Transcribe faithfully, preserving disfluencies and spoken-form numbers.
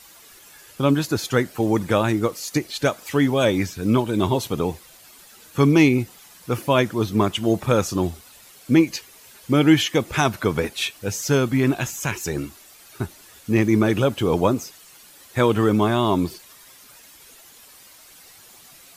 But I'm just a straightforward guy who got stitched up three ways and not in a hospital. For me, the fight was much more personal. Meet Maruška Pavković, a Serbian assassin. Nearly made love to her once. Held her in my arms.